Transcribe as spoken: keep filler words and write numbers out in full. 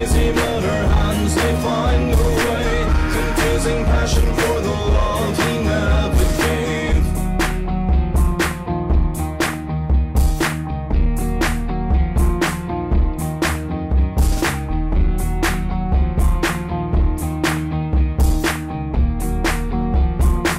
Easy, but her hands, they find a way, confusing passion for the love he never gave.